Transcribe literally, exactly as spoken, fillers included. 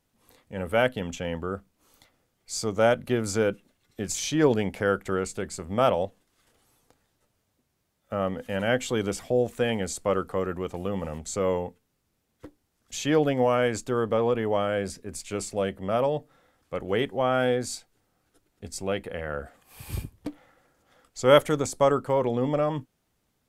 in a vacuum chamber. So that gives it its shielding characteristics of metal. Um, and actually this whole thing is sputter coated with aluminum. So shielding wise, durability wise, it's just like metal, but weight wise, it's like air. So after the sputter coat aluminum,